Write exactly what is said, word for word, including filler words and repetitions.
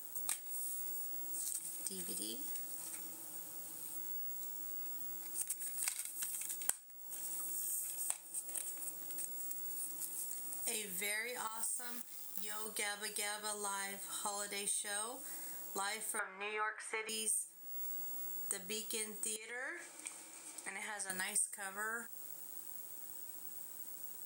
D V D, a very awesome Yo Gabba Gabba live holiday show, live from New York City's The Beacon Theater, and it has a nice cover.